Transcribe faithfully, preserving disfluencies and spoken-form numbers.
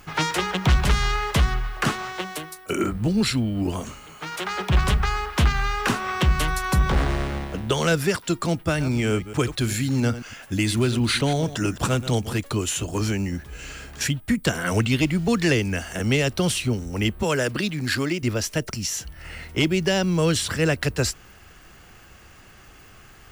Euh, bonjour. Dans la verte campagne poitevine, les oiseaux chantent, le printemps précoce revenu. Fille de putain, on dirait du Baudelaire, mais attention, on n'est pas à l'abri d'une gelée dévastatrice. Et mesdames, serait la catastrophe.